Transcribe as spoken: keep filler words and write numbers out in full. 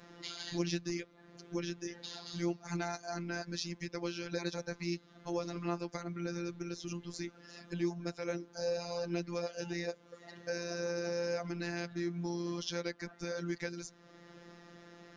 والجدية والجدية اليوم احنا احنا ماشيين في توجه لا رجعة فيه، هو أن المناطق فعلا بالسجون توصي. اليوم مثلا آه الندوة هذه آه عملناها بمشاركة الوكالة